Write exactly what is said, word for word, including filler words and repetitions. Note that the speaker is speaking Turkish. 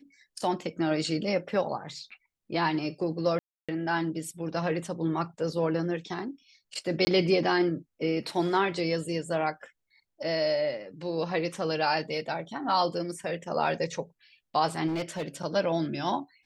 son teknolojiyle yapıyorlar. Yani Google üzerinden biz burada harita bulmakta zorlanırken işte belediyeden e, tonlarca yazı yazarak e, bu haritaları elde ederken aldığımız haritalarda çok bazen net haritalar olmuyor.